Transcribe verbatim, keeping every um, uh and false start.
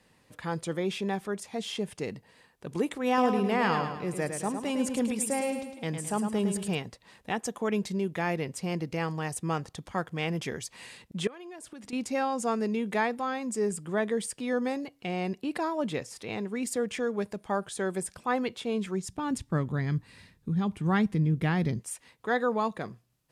Conservation efforts has shifted. The bleak reality now is that some things can be saved and some things can't. That's according to new guidance handed down last month to park managers. Joining us with details on the new guidelines is Gregor Skierman, an ecologist and researcher with the Park Service Climate Change Response Program, who helped write the new guidance. Gregor, welcome.